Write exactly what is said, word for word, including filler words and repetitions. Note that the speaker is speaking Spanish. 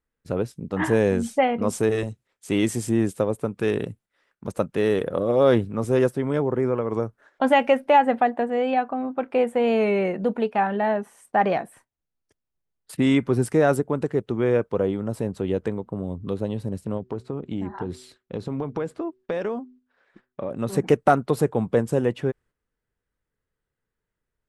¿sabes? ¿En Entonces, no serio? sé, sí, sí, sí, está bastante, bastante, ay, no sé, ya estoy muy aburrido, la verdad. O sea que te hace falta ese día como porque se duplicaban las tareas. Sí, pues es que haz de cuenta que tuve por ahí un ascenso, ya tengo como dos años en este nuevo puesto y Ajá. pues es un buen puesto, pero ah, no sé qué tanto se compensa el hecho